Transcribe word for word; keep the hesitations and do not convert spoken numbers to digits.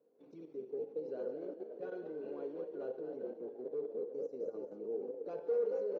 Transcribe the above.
type de conflits armés dans les moyens plateaux de Bokoboko et ses environs. quatorze